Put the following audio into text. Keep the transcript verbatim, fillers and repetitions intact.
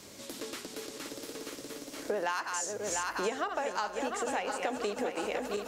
Relax, relax. यहाँ पर आपकी एक्सरसाइज कंप्लीट होती है।